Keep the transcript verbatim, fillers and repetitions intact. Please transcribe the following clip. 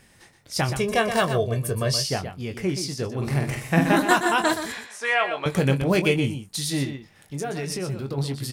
想听看看我们怎么想，也可以试着问看看。虽然我们可能不会给你，就是你知道人生有很多东西不是